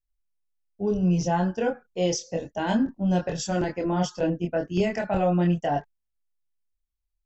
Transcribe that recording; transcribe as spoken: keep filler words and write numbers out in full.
Un misàntrop és, per tant, una persona que mostra antipatia cap a la humanitat.